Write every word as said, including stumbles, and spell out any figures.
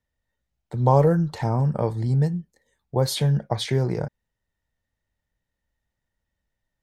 The modern town of Leeman, Western Australia.